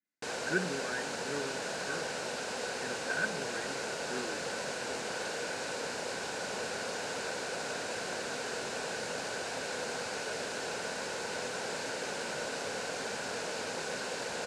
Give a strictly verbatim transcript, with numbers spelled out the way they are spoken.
Good wine will burn, and bad wine will fall.